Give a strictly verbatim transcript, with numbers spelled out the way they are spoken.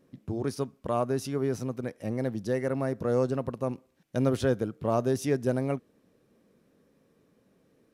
tourism പ്രാദേശിക വികസനത്തിന് എങ്ങനെ വിജയകരമായി പ്രയോജനപ്പെടുത്താം എന്ന വിഷയത്തിൽ പ്രാദേശിക ജനങ്ങൾ